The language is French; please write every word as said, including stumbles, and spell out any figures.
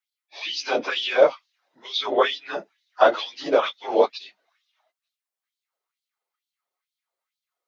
Fils d'un tailleur, Boscawen a grandi dans la pauvreté.